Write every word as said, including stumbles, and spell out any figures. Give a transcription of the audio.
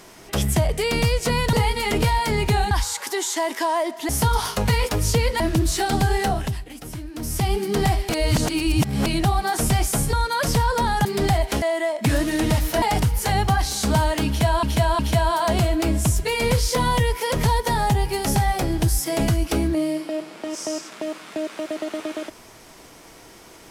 Diyeceğim denir gel gön, aşk düşer kalple. Sohbetçinem çalıyor, ritim seninle geçtiğin ona ses ona çalar nere. Gönül efette başlar hikayemiz, bir şarkı kadar güzel bu sevgimiz.